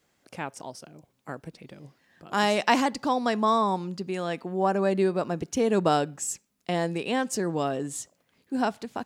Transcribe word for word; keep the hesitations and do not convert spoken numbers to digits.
Cats also are potato bugs. I, I had to call my mom to be like, what do I do about my potato bugs? And the answer was, you have to fucking